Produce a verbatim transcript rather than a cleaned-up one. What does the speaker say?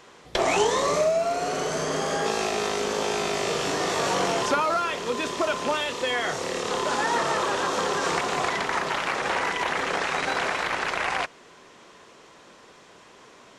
It's all right. We'll just put a plant there.